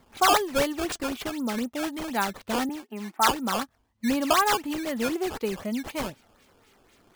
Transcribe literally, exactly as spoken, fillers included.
Imphal railway station મણિપુરની રાજધાની ઇમ્ફાલમાં નિર્માણાધીન railway station છે.